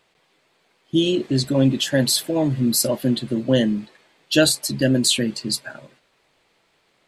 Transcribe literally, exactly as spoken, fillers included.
He is going to transform himself into the wind, just to demonstrate his power.